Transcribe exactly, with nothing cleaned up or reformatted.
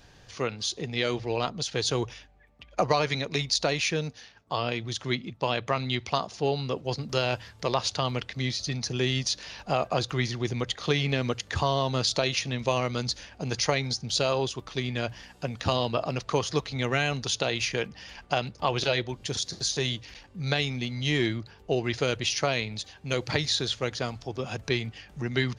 difference in the overall atmosphere. So arriving at Leeds station, I was greeted by a brand new platform that wasn't there the last time I'd commuted into Leeds. Uh, I was greeted with a much cleaner, much calmer station environment, and the trains themselves were cleaner and calmer. And of course, looking around the station, um, I was able just to see mainly new or refurbished trains. No Pacers, for example, that had been removed